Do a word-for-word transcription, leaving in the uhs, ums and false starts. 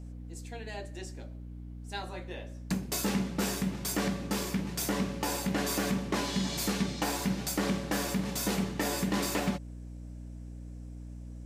is Trinidad's disco. Sounds like this.